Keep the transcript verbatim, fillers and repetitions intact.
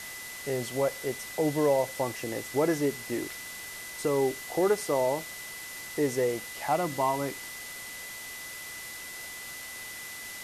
is what its overall function is. What does it do? So cortisol is a catabolic